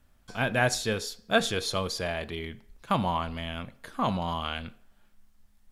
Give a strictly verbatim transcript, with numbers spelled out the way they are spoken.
That's just, that's just so sad, dude. Come on, man. Come on.